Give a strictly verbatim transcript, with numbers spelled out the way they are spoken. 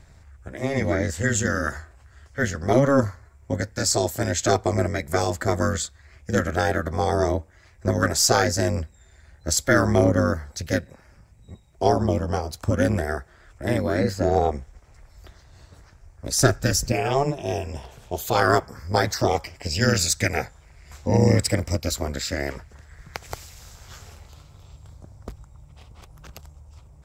But anyways, here's your here's your motor. We'll get this all finished up. I'm going to make valve covers either tonight or tomorrow. And then we're going to size in a spare motor to get our motor mounts put in there. But anyways, um, let me set this down and we'll fire up my truck, because yours is going to, oh, it's going to put this one to shame.